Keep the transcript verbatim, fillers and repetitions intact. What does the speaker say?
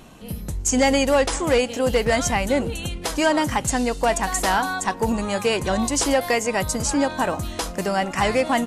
지난해 일월 투레이트로 데뷔한 샤이는 뛰어난 가창력과 작사, 작곡 능력에 연주 실력까지 갖춘 실력파로 그동안 가요계 관